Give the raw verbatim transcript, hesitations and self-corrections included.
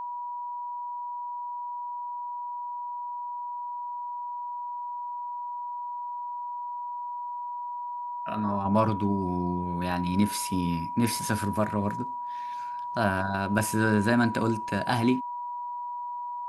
انا برضو يعني نفسي نفسي اسافر بره برضو. آه بس زي ما انت قلت اهلي